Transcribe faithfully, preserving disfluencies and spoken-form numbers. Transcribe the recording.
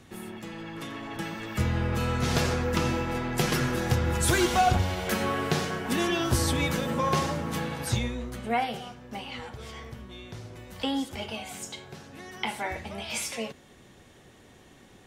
Sweeper, little sweeper boy, it's you. Ray may have the biggest ever in the history of